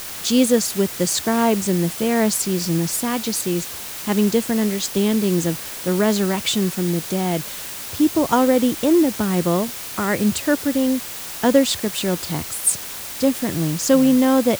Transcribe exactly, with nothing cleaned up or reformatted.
Jesus with the scribes and the Pharisees and the Sadducees having different understandings of the resurrection from the dead. People already in the Bible are interpreting other scriptural texts differently. So we know that